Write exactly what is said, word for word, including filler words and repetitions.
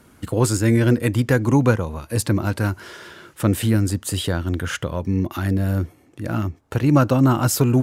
Die große Sängerin Edita Gruberova ist im Alter von vierundsiebzig Jahren gestorben. Eine ja, Primadonna absoluta.